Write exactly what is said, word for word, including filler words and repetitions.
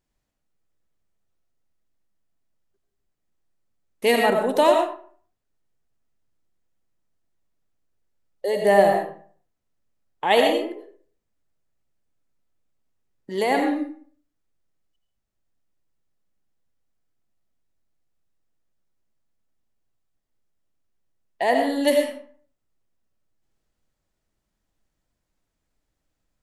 ت مربوطة. ده عين لام ال